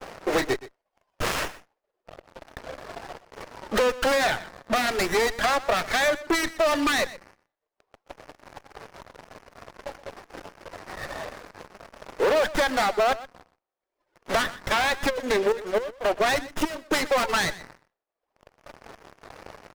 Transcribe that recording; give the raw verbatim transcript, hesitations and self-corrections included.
វិញទេដូចគ្នាបាននិយាយថាប្រខែពីរពាន់ម៉ែត្ររស់ចិនដាបតដាក់ខាជើងនឹងមួយនោះប្រវែងជាងពីរពាន់ម៉ែត្រ